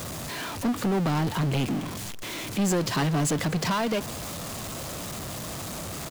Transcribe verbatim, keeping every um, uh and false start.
und global anlegen. Diese teilweise kapitaldeckende